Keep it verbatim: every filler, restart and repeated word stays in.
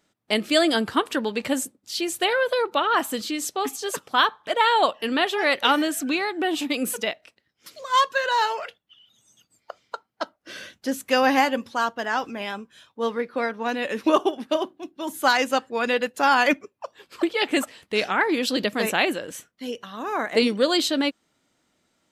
and feeling uncomfortable because she's there with her boss and she's supposed to just plop it out and measure it on this weird measuring stick. Plop it out. Just go ahead and plop it out, ma'am. We'll record one. At, we'll we'll we'll size up one at a time. Yeah, because they are usually different they, sizes. They are. They and really should make